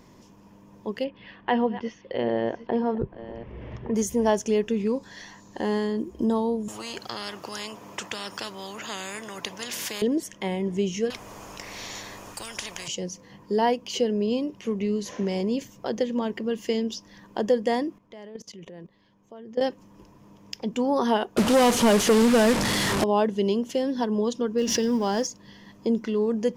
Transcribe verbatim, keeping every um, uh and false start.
Okay, I hope this uh, I hope uh, this thing is clear to you. And uh, now we are going to talk about her notable films and visual contributions. Like Sharmeen produced many other remarkable films other than Terror's Children. For the two, her, two of her films were award-winning films. Her most notable film was include The